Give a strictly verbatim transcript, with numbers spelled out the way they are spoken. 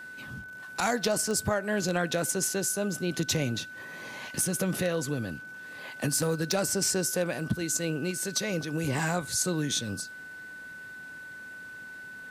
Our justice partners and our justice systems need to change. The system fails women. And so the justice system and policing needs to change, and we have solutions.